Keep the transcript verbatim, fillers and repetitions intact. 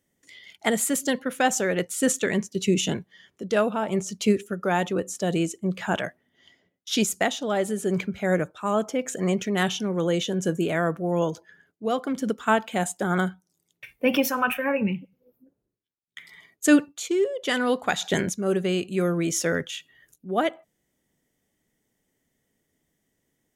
an assistant professor at its sister institution, the Doha Institute for Graduate Studies in Qatar. She specializes in comparative politics and international relations of the Arab world. Welcome to the podcast, Dana. Thank you so much for having me. So, two general questions motivate your research. What